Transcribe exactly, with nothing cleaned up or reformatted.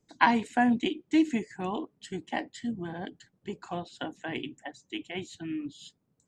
I found it difficult to get to work because of the investigations.